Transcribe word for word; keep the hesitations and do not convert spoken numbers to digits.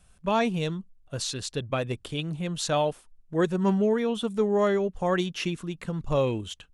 By him, assisted by the king himself, were the memorials of the royal party chiefly composed.